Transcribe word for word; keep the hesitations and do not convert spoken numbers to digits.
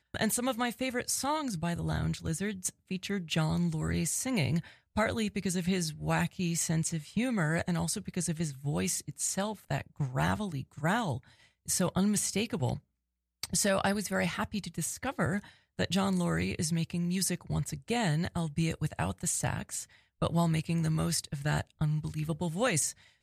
And some of my favorite songs by the Lounge Lizards feature John Lurie singing, partly because of his wacky sense of humor and also because of his voice itself. That gravelly growl is so unmistakable. So I was very happy to discover that John Lurie is making music once again, albeit without the sax, but while making the most of that unbelievable voice.